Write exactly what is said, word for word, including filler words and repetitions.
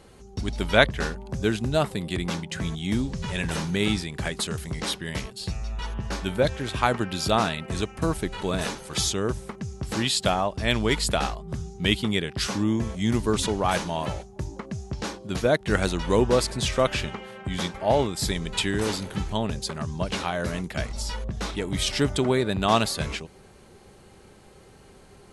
With the Vector, there's nothing getting in between you and an amazing kitesurfing experience. The Vector's hybrid design is a perfect blend for surf, freestyle, and wake style, making it a true universal ride model. The Vector has a robust construction using all of the same materials and components in our much higher end kites, yet we've stripped away the non-essential